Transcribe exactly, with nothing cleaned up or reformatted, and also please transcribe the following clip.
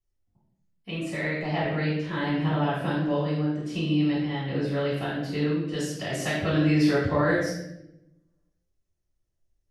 Thanks, Eric. I had a great time, had a lot of fun bowling with the team, and it was really fun to just dissect one of these reports.